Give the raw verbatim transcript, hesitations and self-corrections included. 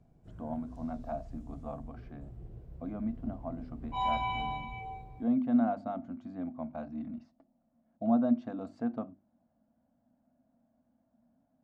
دعا میکنن تاثیرگذار باشه، آیا میتونه حالش رو بهتر کنه یا اینکه نه اصلا همچون چیزی امکان پذیر نیست. اومدن چهل و سه تا